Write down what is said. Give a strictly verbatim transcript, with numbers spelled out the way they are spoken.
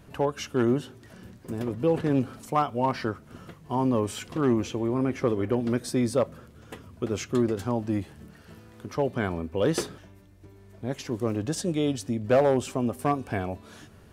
Torx screws, and they have a built-in flat washer on those screws, so we want to make sure that we don't mix these up with the screw that held the control panel in place. Next, we're going to disengage the bellows from the front panel.